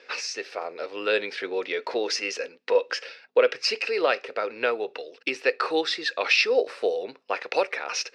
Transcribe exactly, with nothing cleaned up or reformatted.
massive fan of learning through audio courses and books. What I particularly like about Knowable is that courses are short form, like a podcast,